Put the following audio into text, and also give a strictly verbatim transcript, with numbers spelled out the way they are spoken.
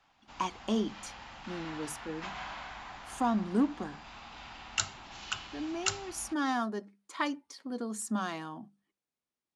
At eight, Nina whispered. From Looper. The mayor smiled a tight little smile.